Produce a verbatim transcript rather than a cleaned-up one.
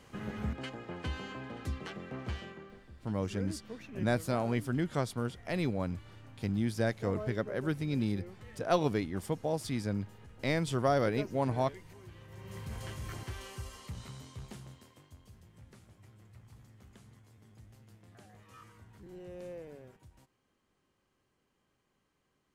promotions, and that's not only for new customers. Anyone can use that code, pick up everything you need to elevate your football season and survive at eight one Hawk.